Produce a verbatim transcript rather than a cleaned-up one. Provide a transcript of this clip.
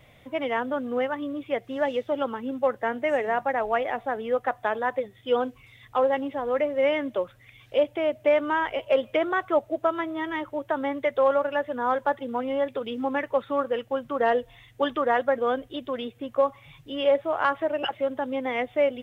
Generando nuevas iniciativas y eso es lo más importante, ¿verdad? Paraguay ha sabido captar la atención a organizadores de eventos. Este tema, el tema que ocupa mañana es justamente todo lo relacionado al patrimonio y al turismo Mercosur, del cultural, cultural, perdón, y turístico, y eso hace relación también a ese